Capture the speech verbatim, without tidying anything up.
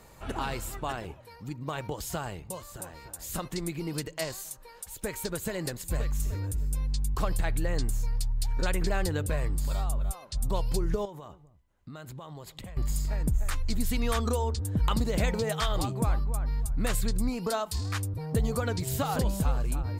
I spy with my boss eye. Something beginning with S. Specs, they were selling them specs. Contact lens, riding round in the Benz. Got pulled over, man's bum was tense. If you see me on road, I'm with the headway army. Mess with me, bruv, then you're gonna be sorry.